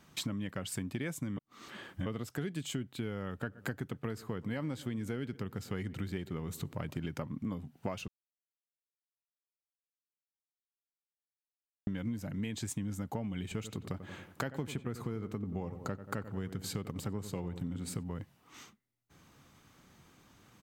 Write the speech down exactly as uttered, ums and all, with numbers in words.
лично мне кажется интересными. Вот расскажите чуть, как, как это происходит. Ну, явно же вы не зовете только своих друзей туда выступать или там, ну, вашу, например, ну, не знаю, меньше с ними знакомы или еще что-то. Как вообще происходит этот отбор? Как, как вы это все там согласовываете между собой?